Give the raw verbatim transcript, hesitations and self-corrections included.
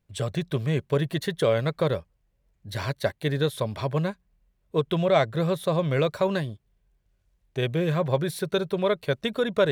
ଯଦି ତୁମେ ଏପରି କିଛି ଚୟନ କର, ଯାହା ଚାକିରିର ସମ୍ଭାବନା ଓ ତୁମର ଆଗ୍ରହ ସହ ମେଳ ଖାଉନାହିଁ, ତେବେ ଏହା ଭବିଷ୍ୟତରେ ତୁମର କ୍ଷତି କରିପାରେ।